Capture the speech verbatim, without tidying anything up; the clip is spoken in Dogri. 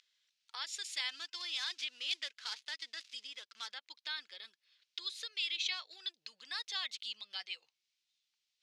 अस सैह्मत होए आं जे में दरखास्ता च दस्सी दी रकमा दा भुगतान करङ। तुस मेरे शा हून दुगना चार्ज की मंगा दे ओ?